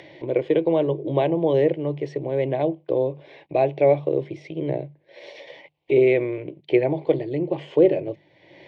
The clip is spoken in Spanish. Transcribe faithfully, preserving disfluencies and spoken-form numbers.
Me refiero como a lo humano moderno que se mueve en auto, va al trabajo de oficina. Em, quedamos con la lengua afuera, ¿no?